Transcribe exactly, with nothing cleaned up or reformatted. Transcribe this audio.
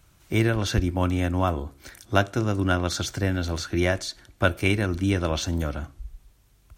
Era la cerimònia anual, l'acte de donar les estrenes als criats perquè era el dia de la senyora.